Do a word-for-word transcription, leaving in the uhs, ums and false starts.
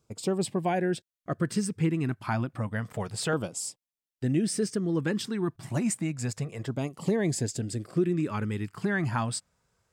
service providers are participating in a pilot program for the service. The new system will eventually replace the existing interbank clearing systems, including the automated clearinghouse,